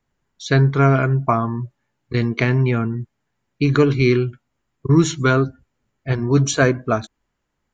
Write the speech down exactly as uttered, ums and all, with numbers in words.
Central and Palm, then Canyon, Eagle Hill, Roosevelt, and Woodside Plaza.